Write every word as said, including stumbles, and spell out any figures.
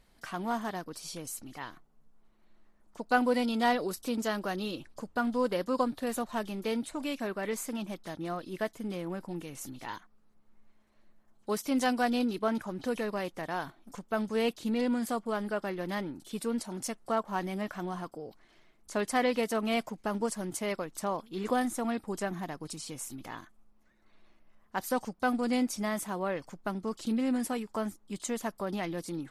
강화하라고 지시했습니다. 국방부는 이날 오스틴 장관이 국방부 내부 검토에서 확인된 초기 결과를 승인했다며 이 같은 내용을 공개했습니다. 오스틴 장관은 이번 검토 결과에 따라 국방부의 기밀문서 보안과 관련한 기존 정책과 관행을 강화하고 절차를 개정해 국방부 전체에 걸쳐 일관성을 보장하라고 지시했습니다. 앞서 국방부는 지난 사월 국방부 기밀문서 유출 사건이 알려진 이후